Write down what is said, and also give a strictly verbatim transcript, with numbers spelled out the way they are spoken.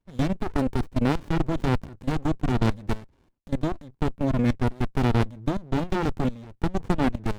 ಎಂಟು ಅಂತಸ್ತಿನ ಟರ್ಬೋಜಾಕೃತಿಯ ಗೋಪುರವಾಗಿದೆ. ಇದು ಇಪ್ಪತ್ಮೂರು ಮೀಟರ್ ಎತ್ತರವಾಗಿದ್ದು ಬಂಗಾಳ ಕೊಲ್ಲಿಯ ತಲುಪು ಮಾಡಿದೆ.